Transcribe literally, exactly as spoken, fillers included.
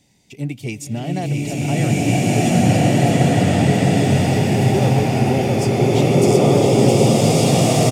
Indicates nine out of ten hiring.